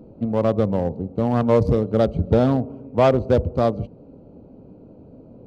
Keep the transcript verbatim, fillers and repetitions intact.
em Morada Nova. Então, a nossa gratidão, vários deputados